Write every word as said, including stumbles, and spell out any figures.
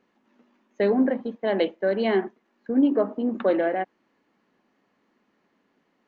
Según registra la historia, su único fin fue lograr